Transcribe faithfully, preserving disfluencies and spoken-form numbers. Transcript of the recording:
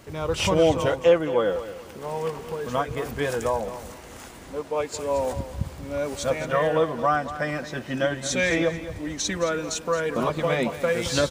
Now there's swarms are everywhere. They're all over the place. We're not right getting bit at all. No bites at all. You know, we'll stand Nothing, they're all over Brian's pants, if you know, you can see, see them. Well, you can see right in the spray. Look at me.